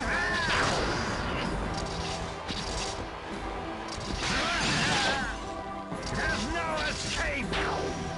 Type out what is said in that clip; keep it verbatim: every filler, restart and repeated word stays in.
There's no escape!